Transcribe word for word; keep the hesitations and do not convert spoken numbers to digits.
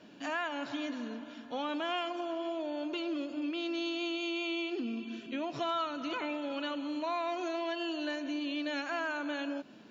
الآخر وما هم بمؤمنين يخادعون الله والذين آمنوا